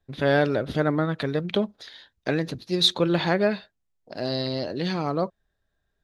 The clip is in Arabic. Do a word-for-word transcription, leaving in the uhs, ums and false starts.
فعلا فلما انا كلمته قال لي انت بتدرس كل حاجه آه ليها علاقه